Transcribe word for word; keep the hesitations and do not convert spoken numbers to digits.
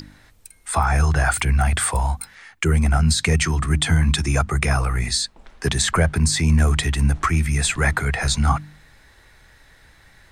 Filed after nightfall, during an unscheduled return to the upper galleries. The discrepancy noted in the previous record has not